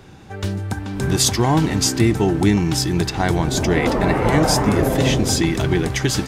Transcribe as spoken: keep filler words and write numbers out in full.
The strong and stable winds in the Taiwan Strait enhance the efficiency of electricity